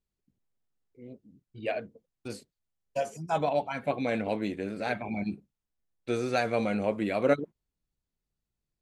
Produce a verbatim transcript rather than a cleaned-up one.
Ja, das, das ist aber auch einfach mein Hobby. Das ist einfach mein, das ist einfach mein Hobby. Aber da,